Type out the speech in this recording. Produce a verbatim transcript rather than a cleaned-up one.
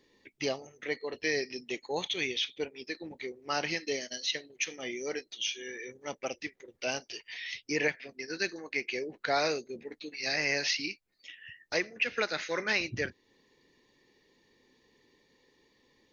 digamos, un recorte de, de- de costos y eso permite como que un margen de ganancia mucho mayor, entonces es una parte importante. Y respondiéndote como que qué he buscado, qué oportunidades es así, hay muchas plataformas en internet